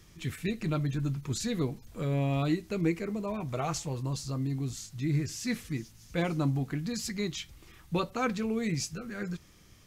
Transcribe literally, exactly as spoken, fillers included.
Fique na medida do possível. Uh, e também quero mandar um abraço aos nossos amigos de Recife, Pernambuco. Ele diz o seguinte: boa tarde, Luiz. Aliás,